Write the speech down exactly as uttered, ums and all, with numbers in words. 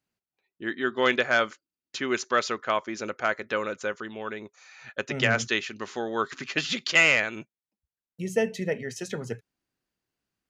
You're you're going to have two espresso coffees and a pack of donuts every morning at the mm-hmm. gas station before work because you can. You said too that your sister was a